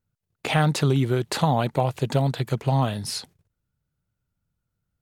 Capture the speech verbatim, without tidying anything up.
cantilever type orthodontic appliance.